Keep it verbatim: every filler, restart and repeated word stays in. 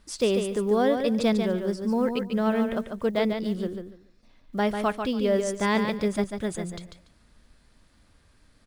states the world in general was more ignorant of good and evil by forty years than it is at present.